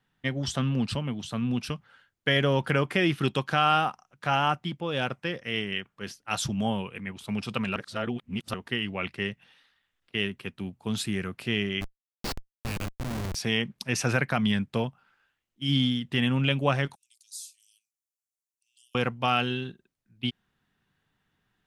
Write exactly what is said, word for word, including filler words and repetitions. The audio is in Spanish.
me gustan mucho, me gustan mucho, pero creo que disfruto cada, cada tipo de arte, eh, pues a su modo. Eh, me gusta mucho también la algo que igual que, que, que tú considero que ese, ese acercamiento y tienen un lenguaje verbal